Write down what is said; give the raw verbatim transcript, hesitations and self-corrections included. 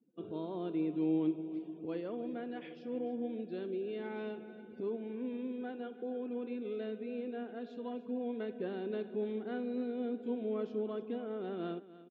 خالدون ويوم نحشرهم جميعا ثم نقول للذين أشركوا مكانكم أنتم وشركاء